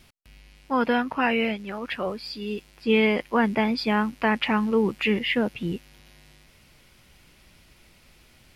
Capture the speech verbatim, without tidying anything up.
末端跨越牛稠溪接万丹乡大昌路至社皮